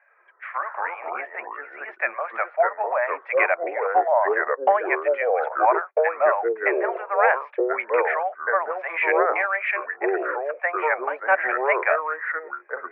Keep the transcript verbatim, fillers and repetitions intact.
TruGreen is the easiest and most affordable way to get a beautiful lawn. All you have to do is water and mow, and they'll do the rest. Weed control, fertilization, aeration, and lots of things you might not even think of.